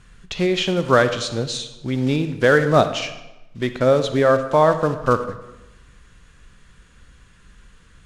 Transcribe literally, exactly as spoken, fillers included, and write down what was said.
Imitation of righteousness we need very much, because we are far from perfect.